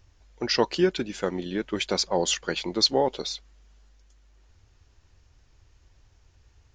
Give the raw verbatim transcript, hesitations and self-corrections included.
und schockierte die Familie durch das Aussprechen des Wortes.